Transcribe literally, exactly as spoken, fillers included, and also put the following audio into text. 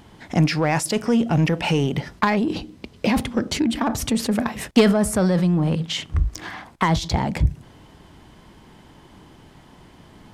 and drastically underpaid. I have to work two jobs to survive. Give us a living wage. Hashtag